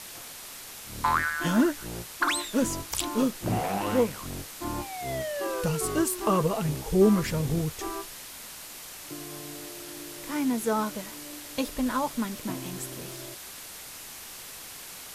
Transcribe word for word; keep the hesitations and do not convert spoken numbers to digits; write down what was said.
Hä? Was? Oh. Oh. Das ist aber ein komischer Hut. Keine Sorge, ich bin auch manchmal ängstlich.